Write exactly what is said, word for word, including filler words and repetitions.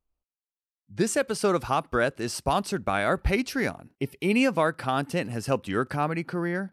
This episode of Hot Breath is sponsored by our Patreon. If any of our content has helped your comedy career,